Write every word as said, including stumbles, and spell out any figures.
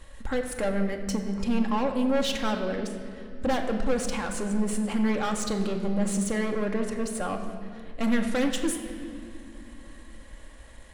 Parks government to detain all English travelers, but at the post houses Missus Henry Austen gave the necessary orders herself, and her French was